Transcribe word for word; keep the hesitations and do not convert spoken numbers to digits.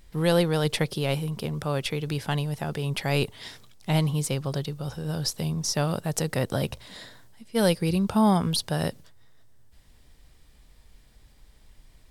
really, really tricky, I think, in poetry to be funny without being trite. And he's able to do both of those things. So that's a good, like, I feel like reading poems, but